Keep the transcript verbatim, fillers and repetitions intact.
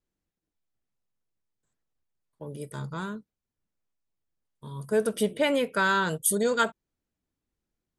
거기다가, 어, 그래도 뷔페니까 주류가,